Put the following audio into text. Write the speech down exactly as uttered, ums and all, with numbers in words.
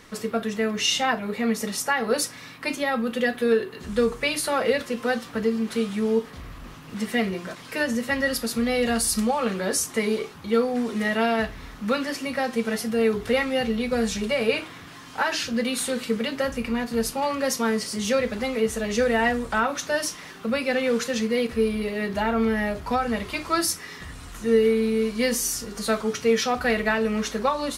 Taip pat uždėjau Shadow Chemistry Stylus, kad jie abu turėtų daug peiso ir taip pat padidinti jų defendingą. Kitas defenderis pas mane yra Smallingas, tai jau nėra Bundesliga, tai prasideda jau Premier lygos žaidėjai. Aš darysiu hybridą, tai kai matote Smallingas, man jis žiauriai patinka, jis yra žiauriai aukštas, labai gerai aukšti žaidėjai, kai darome corner kickus, tai jis tiesiog aukštai šoka ir gali mušti golus.